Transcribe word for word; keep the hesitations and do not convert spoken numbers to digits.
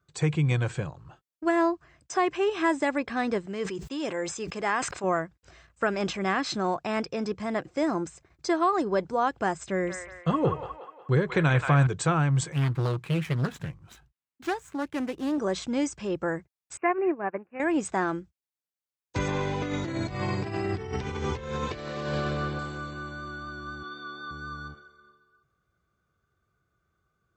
Taking in a film. Well, Taipei has every kind of movie theaters you could ask for, from international and independent films to Hollywood blockbusters. Oh, where can I find the times and location listings? Just look in the English newspaper. seven eleven carries them.